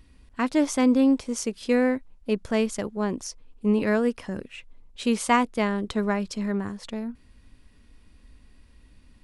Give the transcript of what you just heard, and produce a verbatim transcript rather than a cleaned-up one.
After sending to secure a place at once in the early coach, she sat down to write to her master.